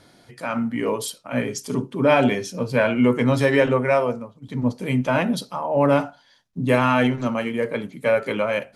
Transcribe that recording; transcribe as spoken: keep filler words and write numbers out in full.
cambios eh, estructurales. O sea, lo que no se había logrado en los últimos treinta años, ahora ya hay una mayoría calificada que lo ha